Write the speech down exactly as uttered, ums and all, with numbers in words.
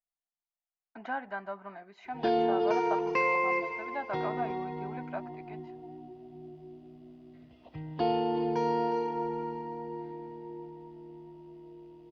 ჯარიდან დაბრუნების შემდეგ ჩააბარა სახელმწიფო ღონისძიებები და დაკავდა იურიდიული პრაქტიკით.